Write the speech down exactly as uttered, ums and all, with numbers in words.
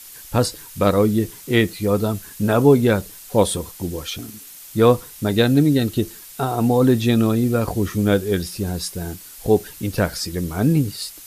پس برای اعتیادم نباید پاسخگو باشم. یا مگر نمیگن که اعمال جنایی و خشونت ارثی هستند؟ خب این تقصیر من نیست.